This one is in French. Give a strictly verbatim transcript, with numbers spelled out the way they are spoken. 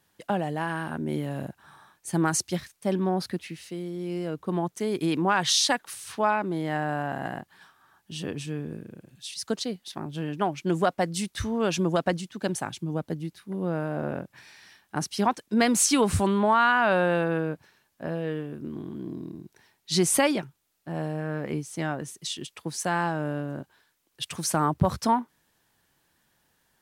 Oh là là, mais heu, ça m'inspire tellement ce que tu fais, heu, commenter et moi à chaque fois, mais heu, je je je suis scotchée. Enfin, je non, je ne vois pas du tout, je me vois pas du tout comme ça. Je me vois pas du tout, heu, inspirante, même si au fond de moi, heu heu, j'essaye, heu et c'est un je je trouve ça, heu, je trouve ça important.